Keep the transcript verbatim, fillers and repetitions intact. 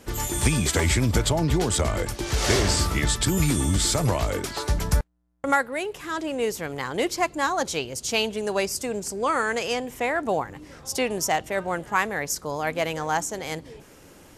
The station that's on your side. This is two News Sunrise. From our Greene County newsroom now, new technology is changing the way students learn in Fairborn. Students at Fairborn Primary School are getting a lesson in